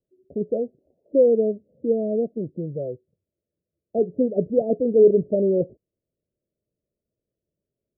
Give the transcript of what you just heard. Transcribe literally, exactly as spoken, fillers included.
Cliche? Sort of, yeah, that doesn't seem very... I think, yeah, I think it would have been funnier if